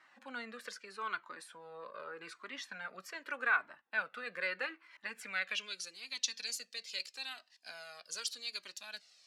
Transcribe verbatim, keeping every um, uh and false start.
Puno industrijskih zona koje su uh, neiskorištene u centru grada. Evo, tu je Gredelj, recimo ja kažem uvijek za njega, četrdeset pet hektara, uh, zašto njega pretvarati